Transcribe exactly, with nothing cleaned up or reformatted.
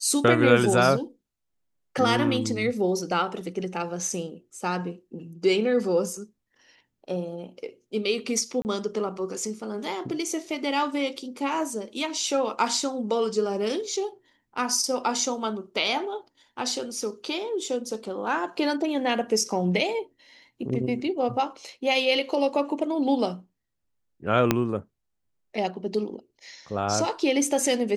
Pra Super viralizar. nervoso, claramente Hum, nervoso, dava pra ver que ele tava assim, sabe? Bem nervoso. É, e meio que espumando pela boca, assim, falando: É, a Polícia Federal veio aqui em casa e achou, achou um bolo de laranja, achou, achou uma Nutella, achou não sei o quê, achou não sei o que lá, porque não tem nada pra esconder, e hum. pipipi, bobó. E aí ele colocou a culpa no Lula. Ah, o Lula, É a culpa do Lula. claro. Só que ele está sendo